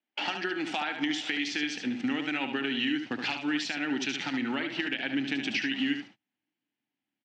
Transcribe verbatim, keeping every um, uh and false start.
one hundred five new spaces in the Northern Alberta Youth Recovery Centre, which is coming right here to Edmonton to treat youth.